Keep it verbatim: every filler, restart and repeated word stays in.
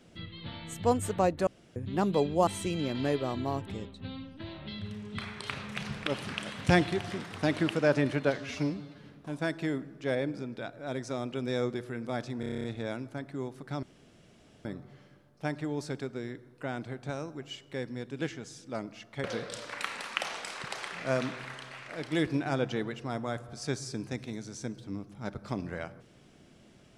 Sponsored by Doro, number one senior mobile market. Well, thank you. Thank you for that introduction. And thank you, James and Alexander and the Oldie for inviting me here. And thank you all for coming. Thank you also to the Grand Hotel, which gave me a delicious lunch, catered. Um, a gluten allergy, which my wife persists in thinking is a symptom of hypochondria.